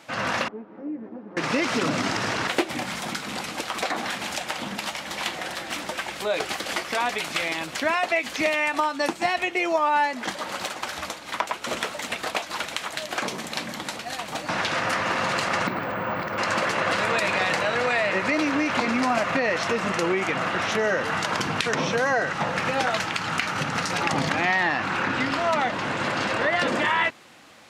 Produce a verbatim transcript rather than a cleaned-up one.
This is ridiculous. Look, traffic jam. Traffic jam on the seventy-one. If any weekend you want to fish, this is the weekend for sure. For sure. Go. Oh man. Two more. Hurry up, guys.